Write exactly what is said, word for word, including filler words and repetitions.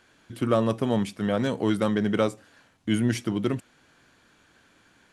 türlü anlatamamıştım yani. O yüzden beni biraz üzmüştü bu durum.